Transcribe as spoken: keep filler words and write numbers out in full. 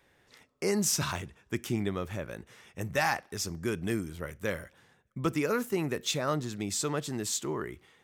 inside the kingdom of heaven. And that is some good news right there. But the other thing that challenges me so much in this story